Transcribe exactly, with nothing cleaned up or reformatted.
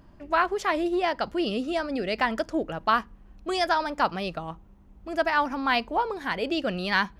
ว่าผู้ชายเหี้ยกับผู้หญิงเหี้ยมันอยู่ด้วยกันก็ถูกแล้วปะมึงจะเอามันกลับมาอีกเหรอมึงจะไปเอาทำไมกูว่ามึงหาได้ดีกว่านี้นะ